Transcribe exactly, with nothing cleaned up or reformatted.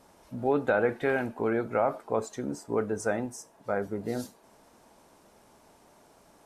Both directed and choreographed costumes were designs by William